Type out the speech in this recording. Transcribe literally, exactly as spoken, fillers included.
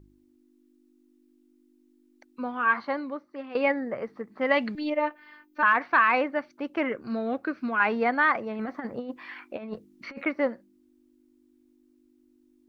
ما هو عشان بُصّي هي ال السلسلة كبيرة، فعارفة عايزة أفتكر مواقف معيّنة، يعني مثلًا إيه، يعني فكرة إن